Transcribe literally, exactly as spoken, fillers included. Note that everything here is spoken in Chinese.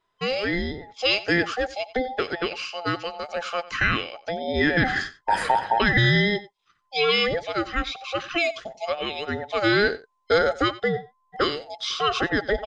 哎，这个说起东北有事呢，真的就是太多。哎，你觉得他是不是黑土的？你觉得呃，在东北你吃谁的东北